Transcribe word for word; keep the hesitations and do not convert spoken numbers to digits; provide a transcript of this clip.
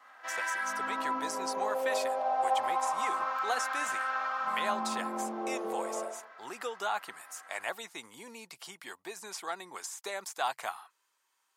To make your business more efficient, which makes you less busy. Mail checks, invoices, legal documents, and everything you need to keep your business running with Stamps dot com.